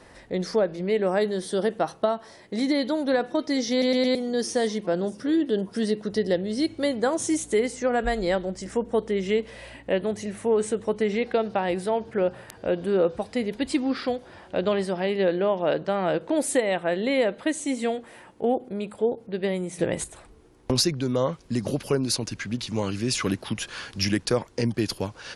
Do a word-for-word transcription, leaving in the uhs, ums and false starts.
Une fois abîmée, l'oreille ne se répare pas. L'idée est donc de la protéger. Il ne s'agit pas non plus de ne plus écouter de la musique, mais d'insister sur la manière dont il faut protéger, dont il faut se protéger, comme par exemple de porter des petits bouchons dans les oreilles lors d'un concert. Les précisions au micro de Bérénice Lemestre. On sait que demain, les gros problèmes de santé publique ils vont arriver sur l'écoute du lecteur M P trois.